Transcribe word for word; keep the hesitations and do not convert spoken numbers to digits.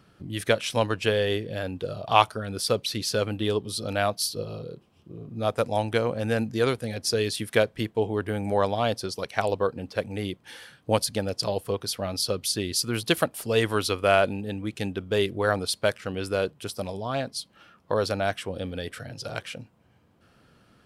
You've got Schlumberger and uh, Aker and the Subsea seven deal that was announced uh, not that long ago. And then the other thing I'd say is you've got people who are doing more alliances like Halliburton and Technip. Once again, that's all focused around subsea. So there's different flavors of that, and, and we can debate where on the spectrum is that just an alliance or as an actual M and A transaction.